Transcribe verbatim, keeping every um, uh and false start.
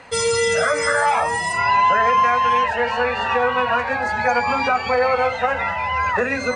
They're hitting out the insurance, ladies and gentlemen. My goodness, we got a Blue Dot way out up front. It is a